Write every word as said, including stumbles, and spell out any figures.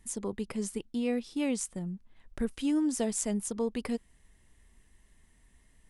sensible because the ear hears them. Perfumes are sensible because